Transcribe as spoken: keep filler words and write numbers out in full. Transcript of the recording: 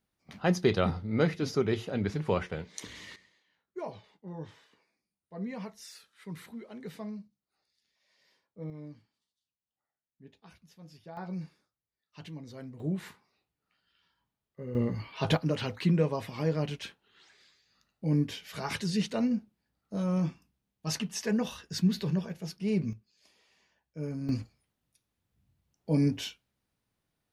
Heinz-Peter, möchtest du dich ein bisschen vorstellen? Ja, äh, bei mir hat es schon früh angefangen. Äh, mit achtundzwanzig Jahren hatte man seinen Beruf, äh, hatte anderthalb Kinder, war verheiratet und fragte sich dann, äh, was gibt es denn noch? Es muss doch noch etwas geben. Ähm, und